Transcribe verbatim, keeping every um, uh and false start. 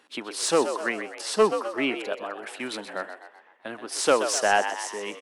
He was so grieved, so grieved at my refusing her, and it was so sad to see.